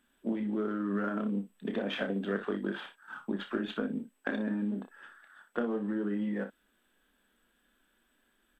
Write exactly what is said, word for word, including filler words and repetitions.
we were um, negotiating directly with, with Brisbane, and they were really uh,